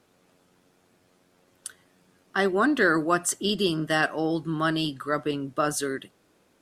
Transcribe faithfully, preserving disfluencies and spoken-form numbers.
I wonder what's eating that old money-grubbing buzzard.